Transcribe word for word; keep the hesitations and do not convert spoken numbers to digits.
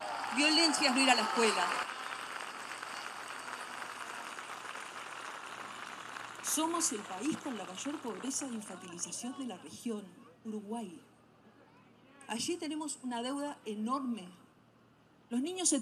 Violencia es no ir a la escuela. Somos el país con la mayor pobreza de infantilización de la región, Uruguay. Allí tenemos una deuda enorme. Los niños se